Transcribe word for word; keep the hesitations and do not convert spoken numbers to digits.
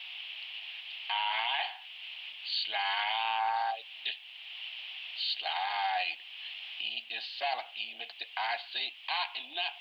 I slide, slide. E is silent. E makes the I say I and not